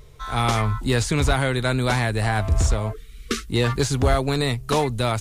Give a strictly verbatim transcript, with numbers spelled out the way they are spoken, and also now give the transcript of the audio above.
Um, yeah, as soon as I heard it, I knew I had to have it. So, yeah, this is where I went in. Gold Dust.